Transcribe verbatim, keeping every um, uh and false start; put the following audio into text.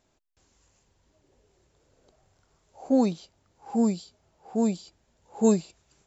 хуй хуй хуй хуй